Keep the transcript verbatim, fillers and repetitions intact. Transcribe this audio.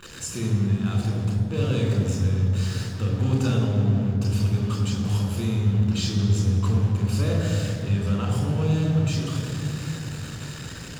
טקסטים, אהבתם את הפרק, אז דרגו אותנו, תפרגנו חמישה כוכבים, תשאירו איזה קומנט יפה, ואנחנו נמשיך.